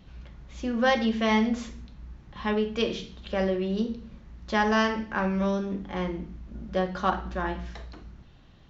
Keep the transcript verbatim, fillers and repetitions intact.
Civil Defence Heritage Gallery Jalan Aruan and Draycott Drive